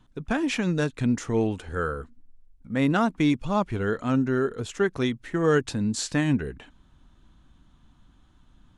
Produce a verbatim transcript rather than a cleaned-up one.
The passion that controlled her may not be popular under a strictly Puritan standard.